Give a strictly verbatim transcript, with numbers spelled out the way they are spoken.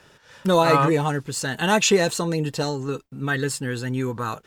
No, I agree one hundred percent. And actually, I have something to tell the, my listeners and you about.